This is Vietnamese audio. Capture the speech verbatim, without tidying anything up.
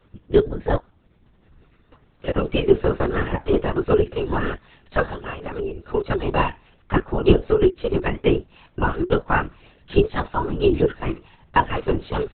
được mở rộng. Lần đầu tiên được Sở Văn hóa Thể thao và Du lịch Thanh Hóa trong tháng hai năm hai nghìn không trăm hai mươi ba, các khu điểm du lịch trên địa bàn tỉnh đón được khoảng chín trăm sáu mươi nghìn lượt khách, tăng hai phần trăm